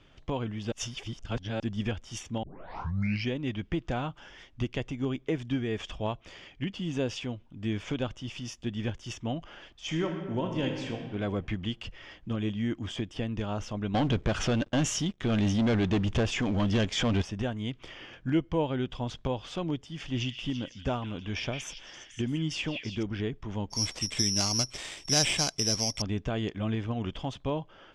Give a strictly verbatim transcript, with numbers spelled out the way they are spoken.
sport et l'usage de divertissement, fumigène et de pétards des catégories F deux et F trois, l'utilisation des feux d'artifice de divertissement sur ou en direction de la voie publique dans les lieux où se tiennent des rassemblements de personnes ainsi que dans les immeubles d'habitation ou en direction de ces derniers, le port et le transport sans motif légitime d'armes de chasse, de munitions et d'objets pouvant constituer une arme, l'achat et la vente en détail, l'enlèvement ou le transport